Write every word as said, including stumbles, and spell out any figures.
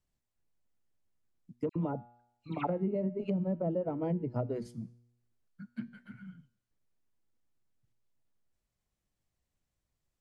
जब मा, माता जी कह रही थी कि हमें पहले रामायण दिखा दो इसमें।